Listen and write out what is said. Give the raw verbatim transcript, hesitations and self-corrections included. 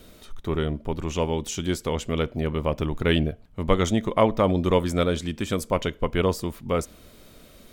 którym podróżował trzydziestoośmioletni obywatel Ukrainy. W bagażniku auta mundurowi znaleźli tysiąc paczek papierosów bez